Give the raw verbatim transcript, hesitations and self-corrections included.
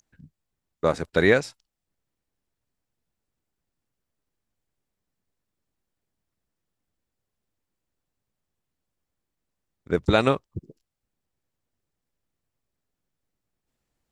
¿Lo aceptarías? De plano,